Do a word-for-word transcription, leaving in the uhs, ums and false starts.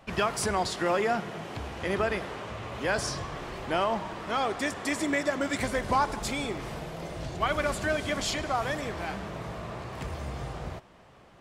Ducks in Australia? Anybody? Yes? No? No, Dis Disney made that movie because they bought the team. Why would Australia give a shit about any of that?